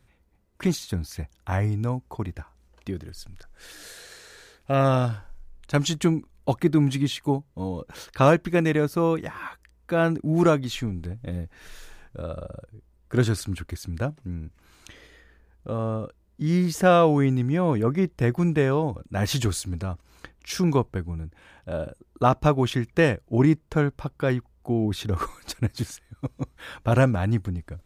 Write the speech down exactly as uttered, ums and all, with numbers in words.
퀸시 존스의 I know 콜이다 띄워드렸습니다. 아, 잠시 좀 어깨도 움직이시고 어, 가을비가 내려서 약간 우울하기 쉬운데 예, 어, 그러셨으면 좋겠습니다. 음. 어, 이사오이 님이요. 여기 대구인데요. 날씨 좋습니다. 추운 것 빼고는. 어, 라팍 오실 때 오리털 파카 입고 오시라고 전해주세요. 바람 많이 부니까.